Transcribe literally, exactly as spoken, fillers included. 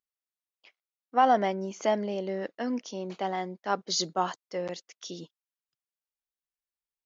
Valamennyi szemlélő önkéntelen tapsba tört ki.